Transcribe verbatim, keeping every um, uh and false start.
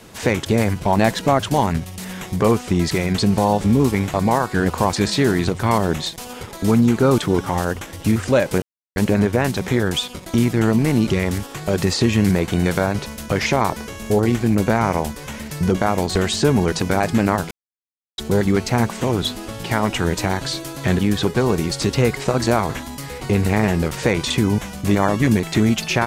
Fate game on Xbox One. Both these games involve moving a marker across a series of cards. When you go to a card, you flip it, and an event appears, either a mini-game, a decision-making event, a shop, or even a battle. The battles are similar to Batman Arkham, where you attack foes, counter-attacks, and use abilities to take thugs out. In Hand of Fate two, the argument to each chapter